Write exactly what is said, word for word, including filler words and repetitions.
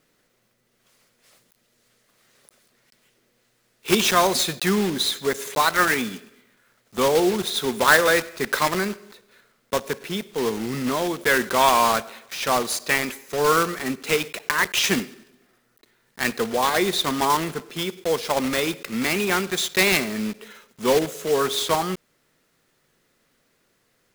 He shall seduce with flattery those who violate the covenant, but the people who know their God shall stand firm and take action. And the wise among the people shall make many understand, though for some